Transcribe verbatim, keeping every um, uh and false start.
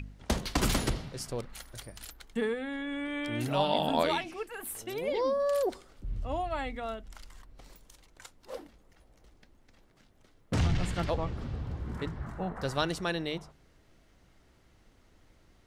Ist tot. Okay. Schön. No. Oh, so ein gutes Team. Uh. Oh mein Gott. Macht das grad oh. Bock. Hin. Oh. Das war nicht meine Nate.